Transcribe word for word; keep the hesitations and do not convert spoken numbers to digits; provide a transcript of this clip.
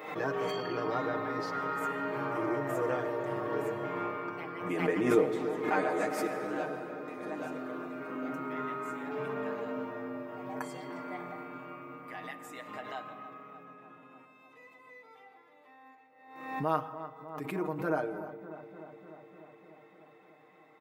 por la vaga mesa y un oráculo. Bienvenidos a Galaxia Estelar. Galaxia Escalada. Ma, te quiero contar algo.